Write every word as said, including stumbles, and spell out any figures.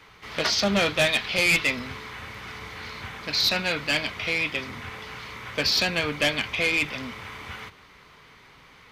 The son of Dang Hayden. The son of Dang Hayden. The son of Dang Hayden.